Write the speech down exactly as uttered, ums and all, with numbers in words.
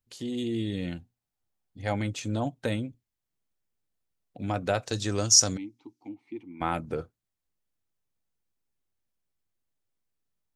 Que realmente não tem uma data de lançamento confirmada.